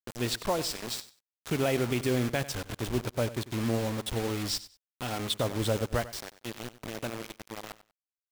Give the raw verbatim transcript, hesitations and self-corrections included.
this crisis, could Labour be doing better? Because would the focus be more on the Tories' um, struggles over Brexit? You know, I mean, I don't know what you think about that.